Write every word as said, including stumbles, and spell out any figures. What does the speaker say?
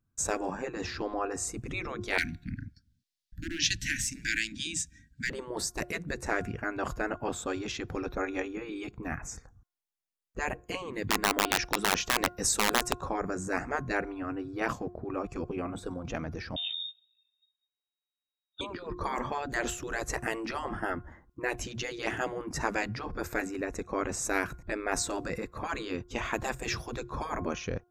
سواحل شمال سیبری رو گرم کنند. پروژه تحسین برانگیز ولی مستعد به تعویق انداختن آسایش پرولتاریایی یک نسل. در عین به نمایش گذاشتن اصالت کار و زحمت در میان یخ و کولاک اقیانوس منجمد شمال. این جور کارها در صورت انجام هم نتیجه همون توجه به فضیلت کار سخت به مثابه کاریه که هدفش خود کار باشه